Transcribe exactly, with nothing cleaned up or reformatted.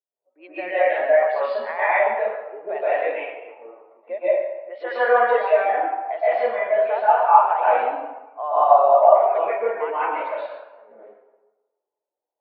be that that person and वो पैसे नहीं ठीक है डिसएडवांटेज क्या है ऐसे मेंटर के साथ आप टाइम और कमिटमेंट डिमांड नहीं कर सकते